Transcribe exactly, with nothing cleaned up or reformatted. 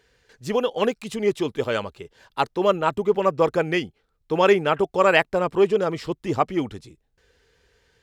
জীবনে অনেক কিছু নিয়ে চলতে হয় আমাকে, আর তোমার নাটুকেপনার দরকার নেই। তোমার এই নাটক করার একটানা প্রয়োজনে আমি সত্যিই হাঁপিয়ে উঠেছি।